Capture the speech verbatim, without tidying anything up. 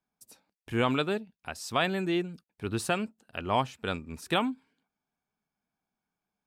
Programleder er Svein Lindin, produsent er Lars Brenden Skram.